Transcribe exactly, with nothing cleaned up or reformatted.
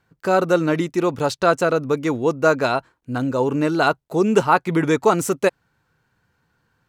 ಸರ್ಕಾರದಲ್ ನಡೀತಿರೋ ಭ್ರಷ್ಟಾಚಾರದ್ ಬಗ್ಗೆ ಓದ್ದಾಗ ನಂಗ್ ಅವ್ರ್ನೆಲ್ಲ ಕೊಂದ್ ಹಾಕ್ಬಿಡ್ಬೇಕು ಅನ್ಸತ್ತೆ.